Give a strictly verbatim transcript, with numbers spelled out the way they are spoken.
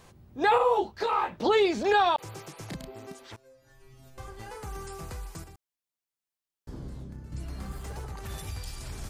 No! God, please, no!